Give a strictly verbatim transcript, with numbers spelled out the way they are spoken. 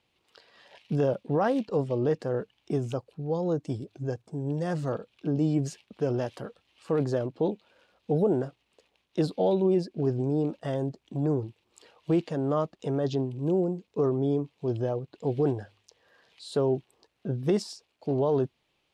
The right of a letter is the quality that never leaves the letter. For example, غنة is always with mim and noon. We cannot imagine noon or mim without غنة. So this quality